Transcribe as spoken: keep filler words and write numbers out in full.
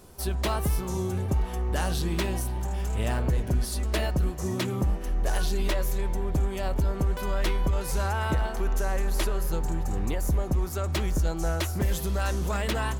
Поцелуй, даже если я найду себе другую, даже если буду я тонуть в твоих глазах. Я пытаюсь все забыть, но не смогу забыть о нас. Между нами война,